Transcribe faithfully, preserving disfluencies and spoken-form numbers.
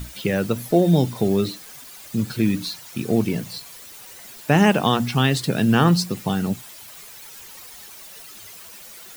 Here the formal cause includes the audience. Bad art tries to announce the final